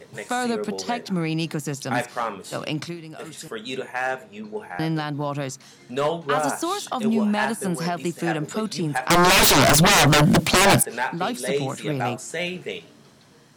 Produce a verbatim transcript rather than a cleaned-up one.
further protect marine ecosystems. I promise so including ocean for you to have, you will have inland waters. No rush. As a source of new medicines, healthy food and proteins, and also as well the, the planet's life support, really. Saving.